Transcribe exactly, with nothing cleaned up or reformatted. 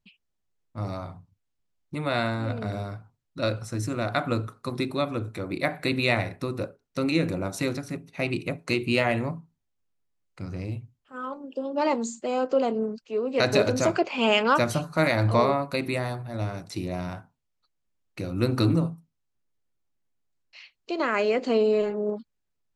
Ờ, nhưng mà Ừ. à, đợi, thời xưa là áp lực, công ty cũng áp lực kiểu bị ép ca pê i. Tôi tự- tôi nghĩ là kiểu làm sale chắc sẽ hay bị ép ca pê i đúng không, kiểu thế. Không, tôi không phải làm sale, tôi làm kiểu dịch À, vụ ch chăm chăm sóc khách hàng á. chăm sóc khách hàng Ừ. có ca pê i không, hay là chỉ là kiểu lương cứng thôi? Cái này á thì